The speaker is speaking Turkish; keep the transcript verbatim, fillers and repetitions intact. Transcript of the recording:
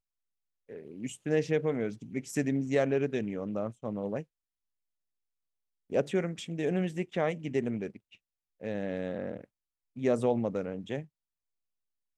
e, üstüne şey yapamıyoruz. Gitmek istediğimiz yerlere dönüyor ondan sonra olay. Yatıyorum şimdi önümüzdeki ay gidelim dedik. Ee, yaz olmadan önce.